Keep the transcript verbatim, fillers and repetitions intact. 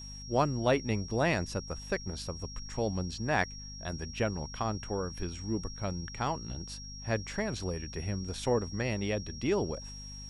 One lightning glance at the thickness of the patrolman's neck and the general contour of his rubicund countenance had translated to him the sort of man he had to deal with.